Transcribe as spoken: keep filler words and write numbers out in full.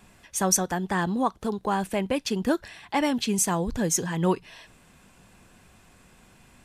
sáu sáu tám tám hoặc thông qua fanpage chính thức ép em chín sáu Thời sự Hà Nội.